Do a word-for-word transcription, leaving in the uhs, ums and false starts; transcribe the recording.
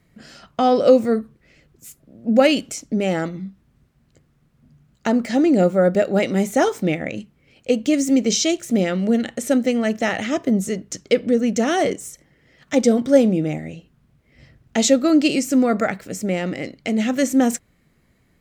All over. White, ma'am. I'm coming over a bit white myself, Mary. It gives me the shakes, ma'am. When something like that happens, it it really does. I don't blame you, Mary. I shall go and get you some more breakfast, ma'am, and, and have this mess.